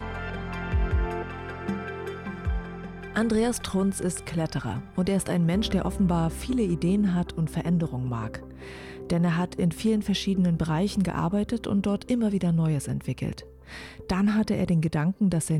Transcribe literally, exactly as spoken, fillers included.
Andreas Trunz ist Kletterer und er ist ein Mensch, der offenbar viele Ideen hat und Veränderungen mag. Denn er hat in vielen verschiedenen Bereichen gearbeitet und dort immer wieder Neues entwickelt. Dann hatte er den Gedanken, dass er